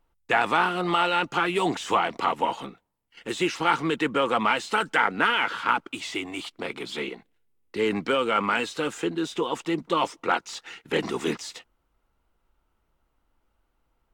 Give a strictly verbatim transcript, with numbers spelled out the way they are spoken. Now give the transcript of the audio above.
Da waren mal ein paar Jungs vor ein paar Wochen. Sie sprachen mit dem Bürgermeister, danach hab ich sie nicht mehr gesehen. Den Bürgermeister findest du auf dem Dorfplatz, wenn du willst.